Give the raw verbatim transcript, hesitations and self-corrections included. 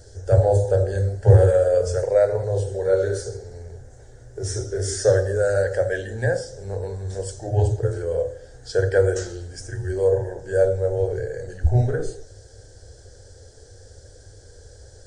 Estamos también por cerrar unos murales en es, es Avenida Camelines, unos cubos previo cerca del distribuidor vial nuevo de Mil Cumbres.